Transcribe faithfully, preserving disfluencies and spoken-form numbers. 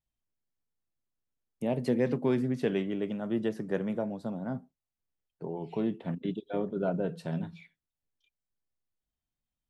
यार जगह तो कोई सी भी चलेगी, लेकिन अभी जैसे गर्मी का मौसम है ना, तो कोई ठंडी जगह हो तो ज्यादा अच्छा है ना।